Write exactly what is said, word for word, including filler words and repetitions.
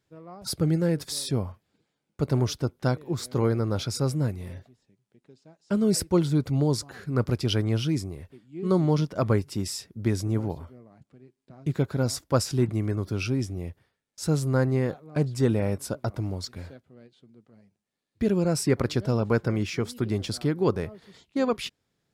вспоминает все, потому что так устроено наше сознание. Оно использует мозг на протяжении жизни, но может обойтись без него. И как раз в последние минуты жизни сознание отделяется от мозга. Первый раз я прочитал об этом еще в студенческие годы. Я вообще